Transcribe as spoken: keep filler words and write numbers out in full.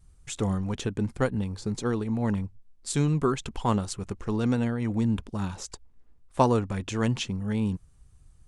storm, which had been threatening since early morning, soon burst upon us with a preliminary wind blast, followed by drenching rain.